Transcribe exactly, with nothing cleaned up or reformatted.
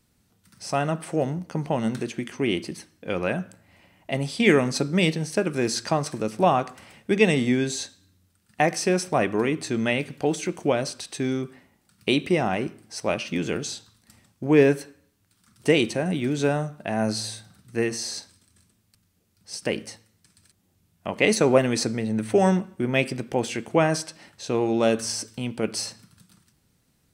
sign up form component that we created earlier. And here on submit, instead of this console.log, we're going to use Axios library to make a post request to A P I slash users with data user as this state. Okay, so when we submit in the form, we make it the post request. So let's input